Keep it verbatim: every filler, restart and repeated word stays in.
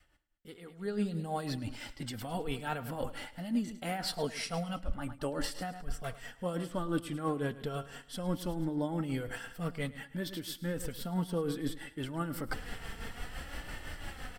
It, it really annoys me. Did you vote? Well, you got to vote. And then these assholes showing up at my doorstep with like, well, I just want to let you know that uh, so-and-so Maloney or fucking Mister Smith or so-and-so is, is, is running for...